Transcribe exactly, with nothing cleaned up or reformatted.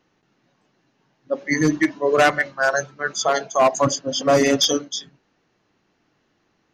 The PhD program in Management Science offers specializations in